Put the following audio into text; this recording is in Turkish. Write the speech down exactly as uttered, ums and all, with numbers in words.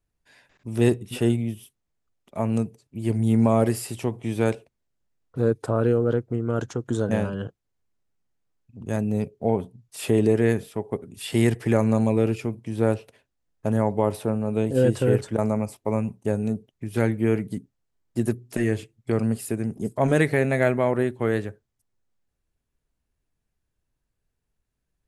Ve şey yüz- anlat ya, mimarisi çok güzel. Evet, tarih olarak mimari çok güzel Yani yani. yani o şeyleri soka- şehir planlamaları çok güzel. Hani o Barcelona'daki Evet, şehir evet. planlaması falan, yani güzel, gör gi- gidip de yaş- görmek istedim. Amerika yerine galiba orayı koyacağım.